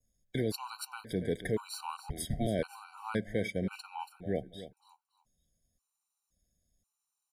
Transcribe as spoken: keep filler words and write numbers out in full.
It was expected that coastal supply high pressure metamorphic rocks.